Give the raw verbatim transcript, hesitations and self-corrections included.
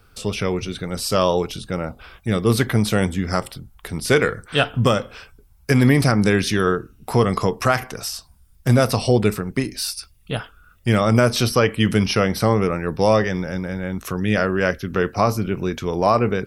show, which is going to sell, which is going to, you know, those are concerns you have to consider. Yeah. But in the meantime, there's your quote unquote practice. And that's a whole different beast. Yeah. You know, and that's just like you've been showing some of it on your blog. And, and, and, and for me, I reacted very positively to a lot of it